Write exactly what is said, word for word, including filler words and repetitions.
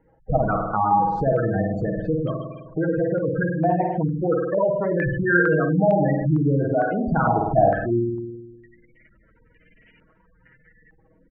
coming up on Saturday night in San Francisco. We're going to get to Chris Maddox from Fort Illustrated here in a moment. He was uh, in town this past week.